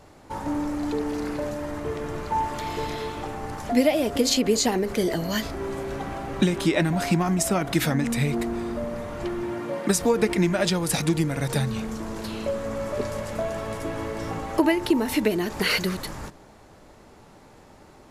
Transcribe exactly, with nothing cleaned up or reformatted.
برأيك كل شيء بيرجع مثل الأول؟ ليكي أنا مخي ما عم يستوعب كيف عملت هيك، بس بودك إني ما أتجاوز حدودي مرة تانية. وبلكي ما في بيناتنا حدود.